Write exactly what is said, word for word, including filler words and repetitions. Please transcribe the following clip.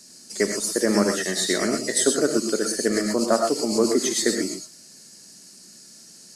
che posteremo recensioni e soprattutto resteremo in contatto con voi che ci seguite.